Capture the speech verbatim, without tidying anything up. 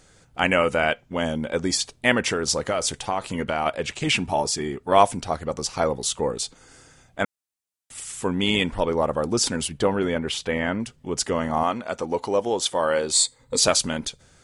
I know that when at least amateurs like us are talking about education policy, we're often talking about those high-level scores. And for me and probably a lot of our listeners, we don't really understand what's going on at the local level as far as assessment